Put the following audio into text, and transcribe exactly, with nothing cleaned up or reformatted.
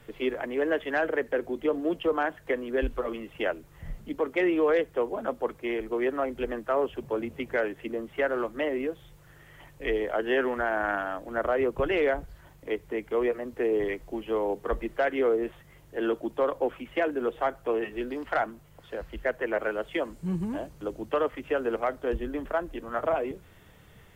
Es decir, a nivel nacional repercutió mucho más que a nivel provincial. ¿Y por qué digo esto? Bueno, porque el gobierno ha implementado su política de silenciar a los medios. Eh, ayer una, una radio colega, este, que obviamente cuyo propietario es el locutor oficial de los actos de Gildo Infran, o sea, fíjate la relación, uh-huh. ¿eh? El locutor oficial de los actos de Gildo Infran tiene una radio,